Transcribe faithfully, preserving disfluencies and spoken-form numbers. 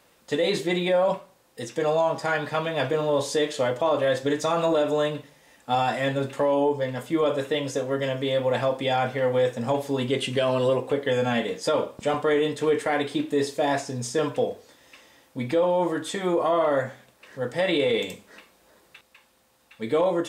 Today's video, it's been a long time coming. I've been a little sick, so I apologize, but it's on the leveling uh, and the probe and a few other things that we're going to be able to help you out here with and hopefully get you going a little quicker than I did. So, jump right into it. Try to keep this fast and simple. We go over to our Repetier. We go over